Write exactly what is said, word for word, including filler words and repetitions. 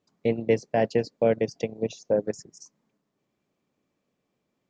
in dispatches for distinguished services.